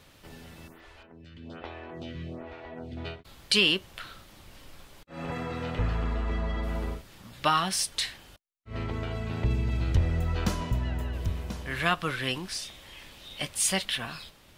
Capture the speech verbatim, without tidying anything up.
deep, bust, rubber rings, et cetera